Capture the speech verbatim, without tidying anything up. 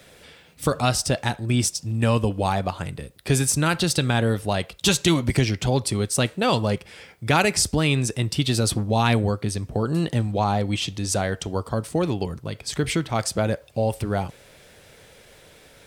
for us to at least know the why behind it. Because it's not just a matter of like, just do it because you're told to. It's like, no, like God explains and teaches us why work is important and why we should desire to work hard for the Lord. Like Scripture talks about it all throughout.